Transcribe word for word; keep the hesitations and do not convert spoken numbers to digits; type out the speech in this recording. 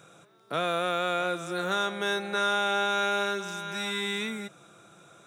از همه نزدیک